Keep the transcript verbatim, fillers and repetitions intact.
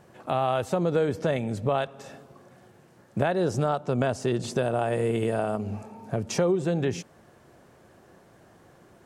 uh, some of those things, but that is not the message that I um, have chosen to share.